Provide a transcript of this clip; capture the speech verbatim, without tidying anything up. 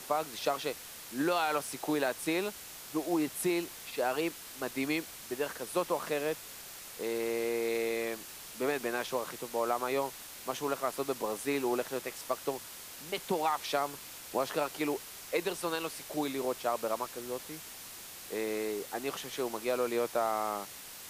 ספג, זה שער שלא היה לו סיכוי להציל, והוא הציל שערים מדהימים בדרך כזאת או אחרת. באמת, בעיניי השוער הכי טוב בעולם היום. מה שהוא הולך לעשות בברזיל, הוא הולך להיות אקס פקטור מטורף שם. הוא אשכרה כאילו, אדרסון אין לו סיכוי לראות שער ברמה כזאת. אני חושב שהוא מגיע לו להיות